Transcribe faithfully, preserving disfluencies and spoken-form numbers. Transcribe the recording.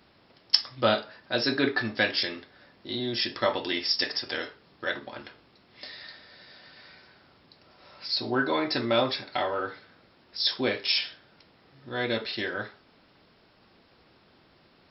But as a good convention, you should probably stick to the red one. So we're going to mount our switch right up here.